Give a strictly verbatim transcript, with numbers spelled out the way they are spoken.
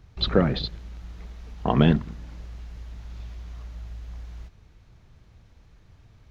Christ. Amen.